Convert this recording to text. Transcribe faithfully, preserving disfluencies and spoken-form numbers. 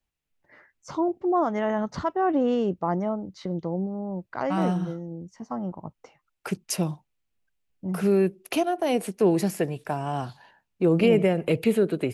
성뿐만 아니라 그냥 차별이 만연 지금 너무 깔려 아, 있는 세상인 것 같아요. 그쵸. 네. 그 캐나다에서 또 오셨으니까 여기에 네. 대한 에피소드도